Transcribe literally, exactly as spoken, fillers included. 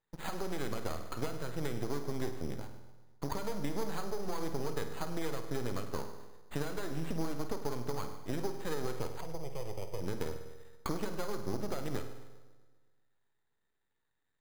상거리를 맞아 그간 자신의 행적을 공개했습니다. 북한은 미군 항공모함이 동원된 한미연합훈련에 맞서 지난달 이십오일부터 보름 동안 일곱 차례에 걸쳐 탄도미사일을 발사했는데 그 현장을 모두 다니며